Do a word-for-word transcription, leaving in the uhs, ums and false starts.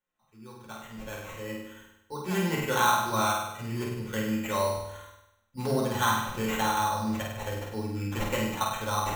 your production services, or even if you're out of work and you're looking for a new job, more than happy to do a shout out on this episode for you. Just get in touch with us.